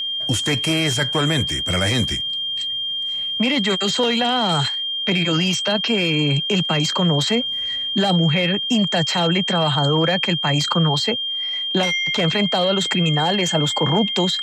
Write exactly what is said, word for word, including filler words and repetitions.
¿Usted qué es actualmente para la gente? Mire, yo soy la periodista que el país conoce, la mujer intachable y trabajadora que el país conoce, la que ha enfrentado a los criminales, a los corruptos,